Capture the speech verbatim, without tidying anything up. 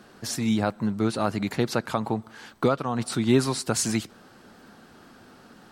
sie hat eine bösartige Krebserkrankung, gehört auch nicht zu Jesus, dass sie sich